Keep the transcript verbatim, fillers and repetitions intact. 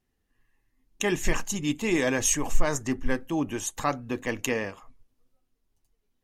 Quelle fertilité à la surface des plateaux de strates de calcaire!